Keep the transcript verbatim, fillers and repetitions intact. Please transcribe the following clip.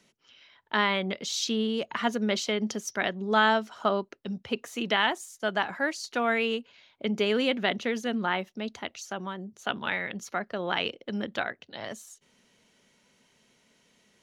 And she has a mission to spread love, hope, and pixie dust so that her story and daily adventures in life may touch someone somewhere and spark a light in the darkness.